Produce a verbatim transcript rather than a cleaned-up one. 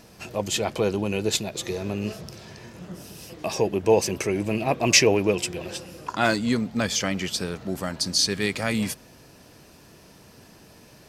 Obviously, I play the winner of this next game, and I hope we both improve, and I'm sure we will, to be honest. Uh, you're no stranger to Wolverhampton Civic. How you've